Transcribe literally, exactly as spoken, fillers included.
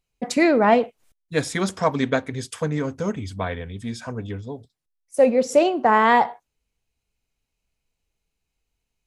too, right? Yes, he was probably back in his twenties or thirties by then, if he's one hundred years old. So you're saying that